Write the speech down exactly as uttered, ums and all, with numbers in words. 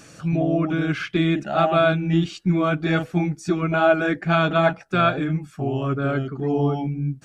Mode steht aber nicht nur der funktionale Charakter im Vordergrund.